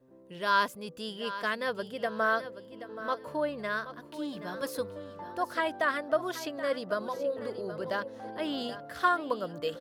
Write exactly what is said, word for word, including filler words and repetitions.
ꯔꯥꯖꯅꯤꯇꯤꯒꯤ ꯀꯥꯟꯅꯕꯒꯤꯗꯃꯛ ꯃꯈꯣꯏꯅ ꯑꯀꯤꯕ ꯑꯃꯁꯨꯡ ꯇꯣꯈꯥꯏ ꯇꯥꯍꯟꯕꯕꯨ ꯁꯤꯡꯅꯔꯤꯕ ꯃꯑꯣꯡꯗꯨ ꯎꯕꯗ ꯑꯩ ꯈꯥꯡꯕ ꯉꯝꯗꯦ꯫